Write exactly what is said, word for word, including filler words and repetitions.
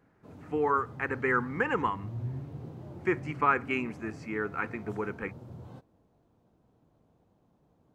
for, at a bare minimum, fifty-five games this year, I think the Winnipeg